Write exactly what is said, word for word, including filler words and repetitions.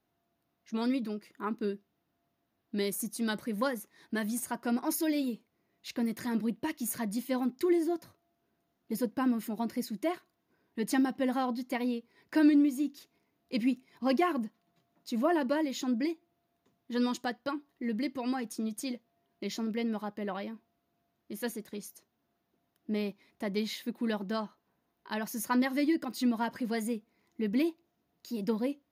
Je m'ennuie donc, un peu. Mais si tu m'apprivoises, ma vie sera comme ensoleillée. Je connaîtrai un bruit de pas qui sera différent de tous les autres. Les autres pas me font rentrer sous terre. Le tien m'appellera hors du terrier, comme une musique. Et puis, regarde, tu vois là-bas les champs de blé? Je ne mange pas de pain, le blé pour moi est inutile. Les champs de blé ne me rappellent rien. Et ça, c'est triste. Mais t'as des cheveux couleur d'or. Alors ce sera merveilleux quand tu m'auras apprivoisé. Le blé, qui est doré,